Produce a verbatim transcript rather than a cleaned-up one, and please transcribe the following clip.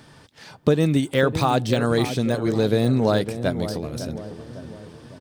But in the AirPod generation that we live in, like, that makes a lot of sense.